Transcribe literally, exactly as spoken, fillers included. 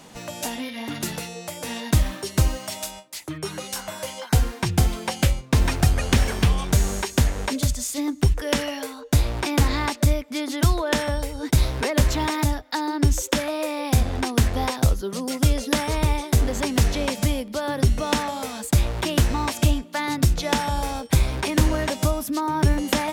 I'm just a simple girl in a high-tech digital world, really trying to understand all the powers that rule this land. This ain't Miss J's big but his boss. Kate Moss can't find a job in a world of postmodern fashion.